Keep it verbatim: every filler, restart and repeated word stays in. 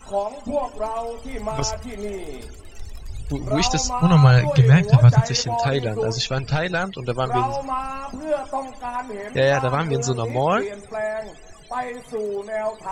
Was, wo, wo ich das auch nochmal gemerkt habe, war tatsächlich in Thailand. Also ich war in Thailand und da waren wir in, ja, ja, da waren wir in so einer Mall.